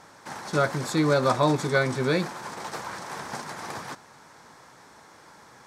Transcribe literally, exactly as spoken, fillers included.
so I can see where the holes are going to be.